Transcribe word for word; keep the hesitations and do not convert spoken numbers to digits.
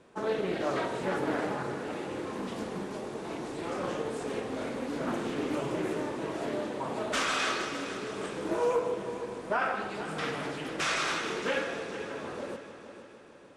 Так?